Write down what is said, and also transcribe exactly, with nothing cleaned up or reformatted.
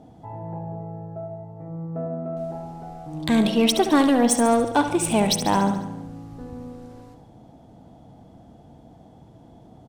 And here's the final result of this hairstyle.